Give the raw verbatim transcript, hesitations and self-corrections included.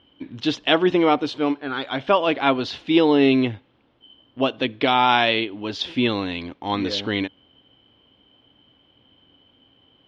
just everything about this film, and I, I felt like I was feeling what the guy was feeling on the yeah. screen.